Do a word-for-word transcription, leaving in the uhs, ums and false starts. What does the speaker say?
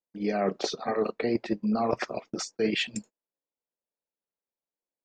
Yards are located north of the station.